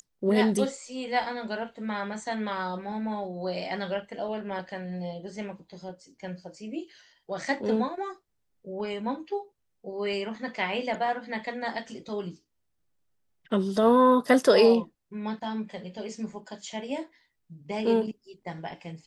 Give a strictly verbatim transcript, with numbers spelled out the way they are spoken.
لا وهندي. بصي، لا انا جربت مع مثلا مع ماما، وانا جربت الاول ما كان جوزي ما كنت خط... كان خطيبي، واخدت مم. ماما ومامته، ورحنا كعيله بقى، رحنا اكلنا اكل ايطالي. الله، كلتوا ايه؟ اه، مطعم كان ايطالي اسمه فوكاتشاريا، ده مم. جميل جدا بقى. كان